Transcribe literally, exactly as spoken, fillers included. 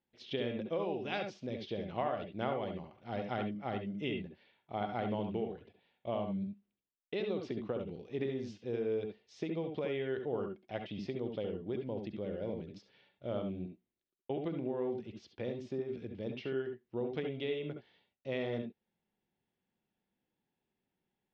Gen. Oh, that's next gen. All right, now I'm on. I, I'm I'm in. I, I'm on board. Um, it looks incredible. It is a single player, or actually single player with multiplayer elements. Um, open world, expansive adventure role playing game, and